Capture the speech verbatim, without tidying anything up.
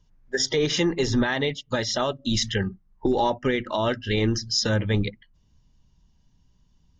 The station is managed by Southeastern, who operate all trains serving it.